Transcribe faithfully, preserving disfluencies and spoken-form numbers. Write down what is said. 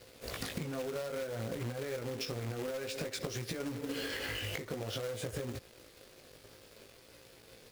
inaugurar, y me alegra mucho, inaugurar esta exposición que, como saben, se centra